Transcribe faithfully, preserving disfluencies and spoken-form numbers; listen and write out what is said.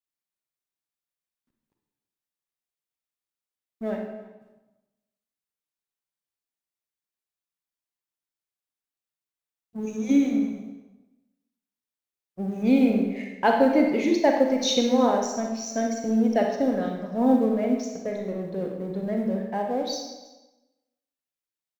Ouais. Oui. Oui, à côté de juste à côté de chez moi, à cinq cinq six minutes à pied, on a un grand domaine qui s'appelle le do le domaine de Harros.